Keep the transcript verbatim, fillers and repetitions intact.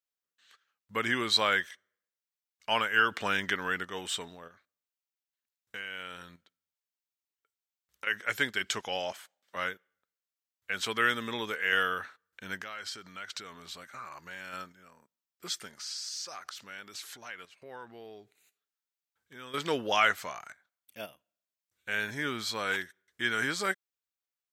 But he was like on an airplane getting ready to go somewhere. And I, I think they took off, right? And so they're in the middle of the air, and the guy sitting next to him is like, oh, man, you know, this thing sucks, man. This flight is horrible. You know, there's no Wi-Fi. Oh. And he was like, you know, he was like,